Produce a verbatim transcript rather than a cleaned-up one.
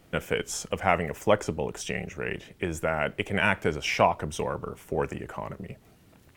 benefits of having a flexible exchange rate is that it can act as a shock absorber for the economy.